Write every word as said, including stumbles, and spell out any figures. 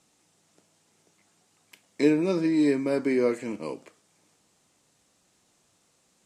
In another year maybe I can help.